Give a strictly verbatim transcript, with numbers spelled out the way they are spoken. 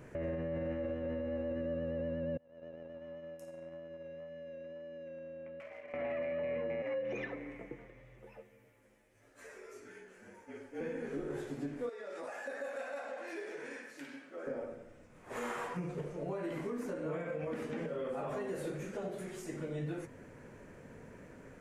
Pour moi, elle est cool celle-là. Ouais, pour moi aussi. Euh, Après, il y a ce putain de truc qui s'est cogné deux fois.